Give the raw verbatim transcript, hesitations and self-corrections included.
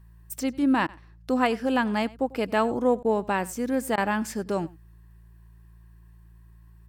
स्ट्रिपिमा, दहाय होलांनाय पकेटआव रग' बाजि रोजा रांसो दं.